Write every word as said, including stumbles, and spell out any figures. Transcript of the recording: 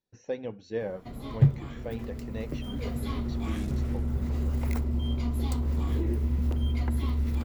The thing observed, one could find a connection with the experience of the moment.